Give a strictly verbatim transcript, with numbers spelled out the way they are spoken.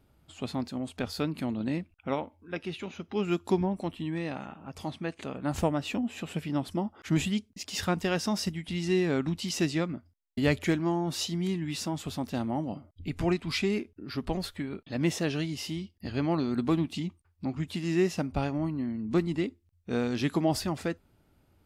soixante et onze personnes qui ont donné. Alors la question se pose de comment continuer à, à transmettre l'information sur ce financement. Je me suis dit que ce qui serait intéressant, c'est d'utiliser l'outil Cesium. Il y a actuellement six mille huit cent soixante et un membres, et pour les toucher, je pense que la messagerie ici est vraiment le, le bon outil. Donc l'utiliser, ça me paraît vraiment une, une bonne idée. Euh, j'ai commencé en fait